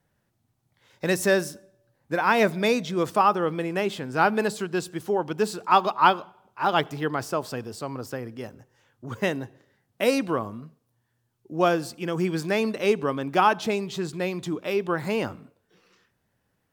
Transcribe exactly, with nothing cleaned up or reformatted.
And it says that I have made you a father of many nations. I've ministered this before, but this is I, I, I like to hear myself say this, so I'm going to say it again. When Abram was, you know, he was named Abram, and God changed his name to Abraham.